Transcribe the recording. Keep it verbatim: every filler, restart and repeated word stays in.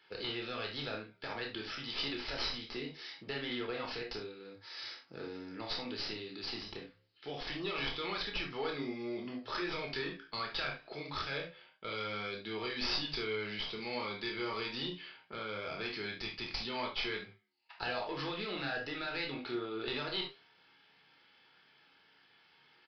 EverReady va permettre de fluidifier, de faciliter, d'améliorer en fait euh, euh, l'ensemble de ces, de ces items. Pour finir justement, est-ce que tu pourrais nous, nous présenter un cas concret euh, de réussite euh, justement d'EverReady euh, avec euh, tes, tes clients actuels? Alors aujourd'hui on a démarré donc euh, EverReady